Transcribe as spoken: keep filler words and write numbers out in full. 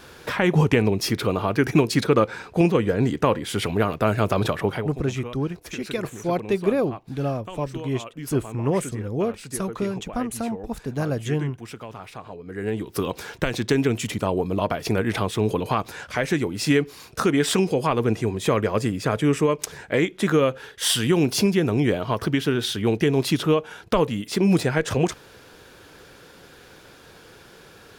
开过电动汽车呢哈，这个电动汽车的工作原理到底是什么样的？当然像咱们小时候开过。No projettori și chiar foarte greu de la faptul că ești țâfnos uneori sau că începeam să am pofte de alea gen 不是高大上哈，我们人人有责。但是真正具体到我们老百姓的日常生活的话，还是有一些特别生活化的问题，我们需要了解一下。就是说，哎，这个使用清洁能源哈，特别是使用电动汽车，到底目前还成不成？